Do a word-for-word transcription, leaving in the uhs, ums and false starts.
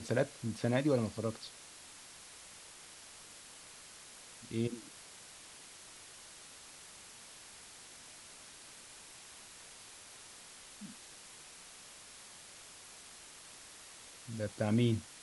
مسلسلات السنة دي ولا ما اتفرجتش؟ ايه؟ ده بتاع مين؟